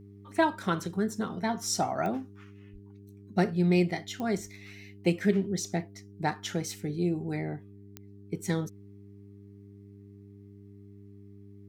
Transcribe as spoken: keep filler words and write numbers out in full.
without consequence, not without sorrow, but you made that choice. They couldn't respect that choice for you, where it sounds